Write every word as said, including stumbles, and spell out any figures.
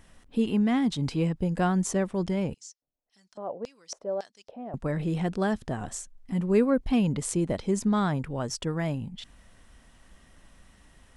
He imagined he had been gone several days, and thought we were still at the camp where he had left us, and we were pained to see that his mind was deranged.